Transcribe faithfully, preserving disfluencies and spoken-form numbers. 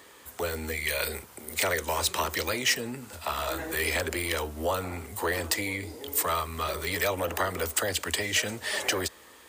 When the uh, county had lost population, uh, they had to be a one grantee from uh, the Illinois Department of Transportation to receive